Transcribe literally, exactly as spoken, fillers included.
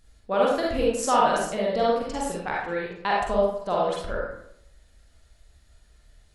One of them paid sawdust in a delicatessen factory at twelve dollars per.